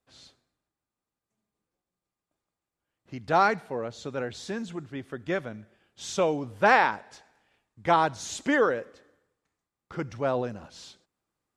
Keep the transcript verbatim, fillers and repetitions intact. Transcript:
He died for us so that our sins would be forgiven, so that God's Spirit could dwell in us.